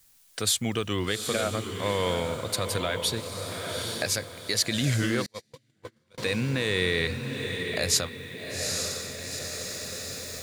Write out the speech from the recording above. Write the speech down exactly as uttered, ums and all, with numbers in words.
der smutter du væk fra Danmark og, og tager til Leipzig. Altså, jeg skal lige høre, hvordan... Øh, altså...